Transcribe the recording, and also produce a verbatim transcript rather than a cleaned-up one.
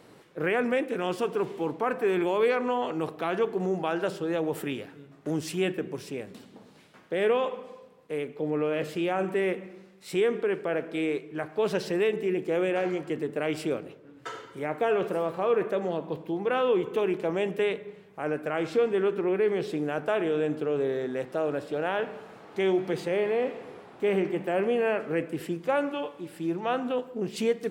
Realmente nosotros, por parte del gobierno, nos cayó como un baldazo de agua fría, un siete por ciento. Pero, eh, como lo decía antes, siempre para que las cosas se den tiene que haber alguien que te traicione. Y acá los trabajadores estamos acostumbrados históricamente a la traición del otro gremio signatario dentro del Estado Nacional, que es U P C N, que es el que termina rectificando y firmando un siete por ciento.